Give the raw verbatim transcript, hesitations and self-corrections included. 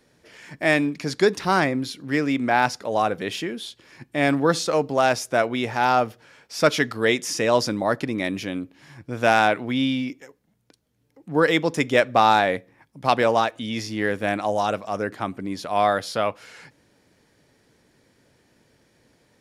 And because good times really mask a lot of issues. And we're so blessed that we have such a great sales and marketing engine that we we're able to get by probably a lot easier than a lot of other companies are. So